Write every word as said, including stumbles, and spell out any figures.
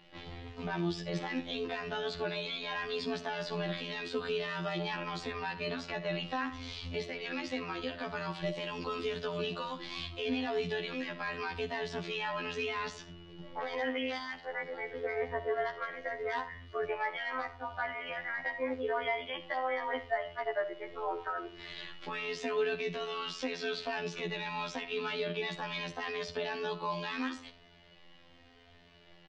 Vamos, están encantados con ella y ahora mismo está sumergida en su gira Bañarnos en Vaqueros, que aterriza este viernes en Mallorca para ofrecer un concierto único en el Auditorium de Palma. ¿Qué tal, Sofía? Buenos días. Buenos días, para que me pilles haciendo las maletas ya, porque mañana me marcho un par de días de vacaciones y voy a directo, voy a vuestra hija, que te apetece un montón. Pues seguro que todos esos fans que tenemos aquí mallorquines también están esperando con ganas.